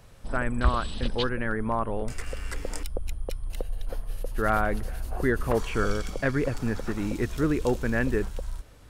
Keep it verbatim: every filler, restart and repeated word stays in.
I am not an ordinary model. Drag, queer culture, every ethnicity, it's really open-ended.